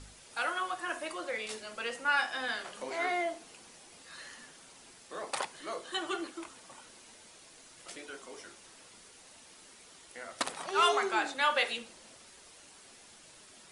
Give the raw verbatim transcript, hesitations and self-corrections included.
I don't know what kind of pickles they're using, but it's not, um... kosher? Girl, look. I don't know. I think they're kosher. Yeah. Oh my gosh, no, baby.